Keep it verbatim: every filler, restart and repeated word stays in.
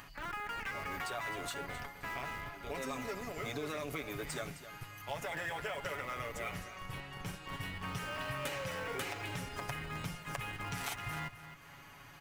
你家很有钱吗？啊，我真的没有，你都在浪费你的姜。好，这样 OK OK OK OK， 来来来。